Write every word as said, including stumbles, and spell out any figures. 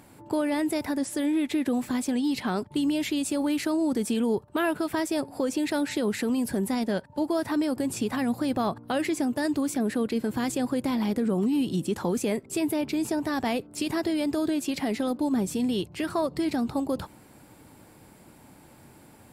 果然在他的私人日志中发现了异常，里面是一些微生物的记录。马尔科发现火星上是有生命存在的，不过他没有跟其他人汇报，而是想单独享受这份发现会带来的荣誉以及头衔。现在真相大白，其他队员都对其产生了不满心理。之后队长通过